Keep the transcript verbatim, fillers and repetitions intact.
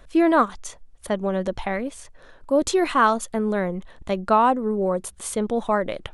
"Fear not," said one of the Peris. "Go to your house and learn that God rewards the simple-hearted."